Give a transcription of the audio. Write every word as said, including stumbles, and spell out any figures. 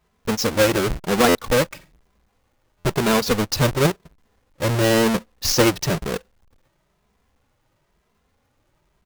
instant later, I right click, put the mouse over template, and then save template.